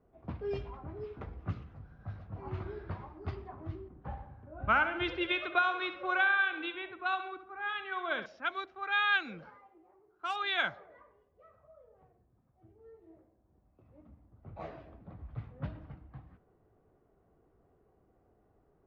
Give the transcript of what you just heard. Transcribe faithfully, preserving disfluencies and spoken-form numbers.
Waarom is die witte bal niet vooraan? Die witte bal moet vooraan, jongens. Hij moet vooraan. Gooien.